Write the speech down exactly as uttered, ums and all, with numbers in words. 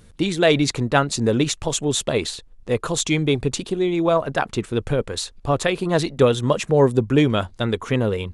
These ladies can dance in the least possible space, their costume being particularly well adapted for the purpose, partaking as it does much more of the bloomer than the crinoline.